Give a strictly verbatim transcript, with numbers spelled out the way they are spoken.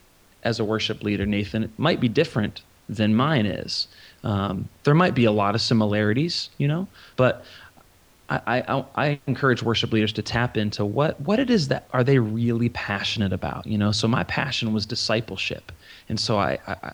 as a worship leader, Nathan, might be different than mine is. Um, there might be a lot of similarities, you know, but I, I, I encourage worship leaders to tap into what, what it is that are they really passionate about, you know? So my passion was discipleship. And so I, I,